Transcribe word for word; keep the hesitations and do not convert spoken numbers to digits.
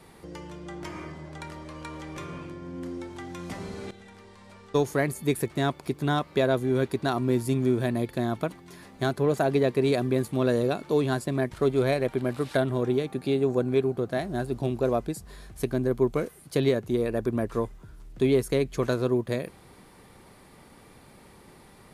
तो फ्रेंड्स देख सकते हैं आप कितना प्यारा व्यू है, कितना अमेजिंग व्यू है नाइट का। यहाँ पर यहाँ थोड़ा सा आगे जाकर ये एम्बियंस मॉल आ जाएगा। तो यहाँ से मेट्रो जो है रैपिड मेट्रो टर्न हो रही है, क्योंकि ये जो वन वे रूट होता है यहाँ से घूमकर वापस सिकंदरपुर पर चली जाती है रैपिड मेट्रो। तो ये इसका एक छोटा सा रूट है।